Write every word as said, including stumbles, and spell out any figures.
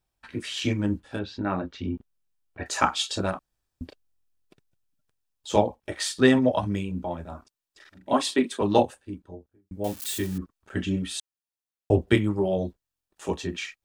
of human personality attached to that. So I'll explain what I mean by that. I speak to a lot of people who want to produce or B-roll footage